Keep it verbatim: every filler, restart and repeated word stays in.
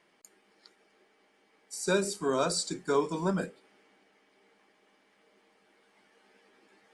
Says for us to go the limit.